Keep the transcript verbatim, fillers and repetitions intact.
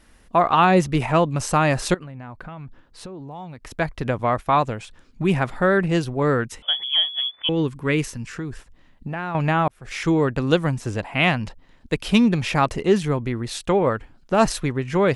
Our eyes beheld Messiah certainly now come, so long expected of our fathers. We have heard his words, full of grace and truth. Now, now, for sure, deliverance is at hand. The kingdom shall to Israel be restored. Thus we rejoice.